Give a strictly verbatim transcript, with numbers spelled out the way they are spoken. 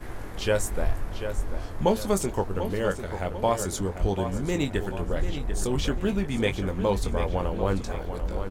Just that. Just that. Most of us in corporate America have bosses who are pulled in many different directions, so we should really be making the most of our one-on-one time with them.